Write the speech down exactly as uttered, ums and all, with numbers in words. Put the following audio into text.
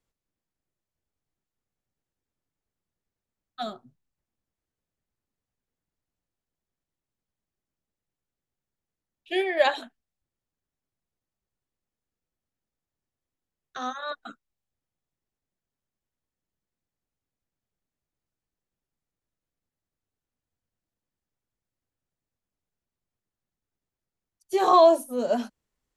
嗯，是啊。啊，笑死！